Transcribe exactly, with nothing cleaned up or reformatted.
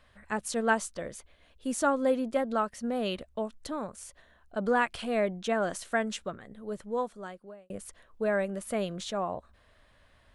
At Sir Leicester's he saw Lady Dedlock's maid, Hortense, a black-haired, jealous Frenchwoman with wolf-like ways, wearing the same shawl.